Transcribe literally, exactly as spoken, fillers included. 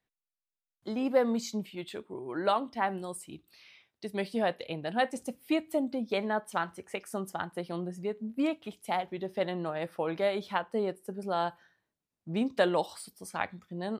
Liebe Mission Future Crew, long time no see. Das möchte ich heute ändern. Heute ist der vierzehnten Jänner zweitausendsechsundzwanzig und es wird wirklich Zeit wieder für eine neue Folge. Ich hatte jetzt ein bisschen ein Winterloch sozusagen drinnen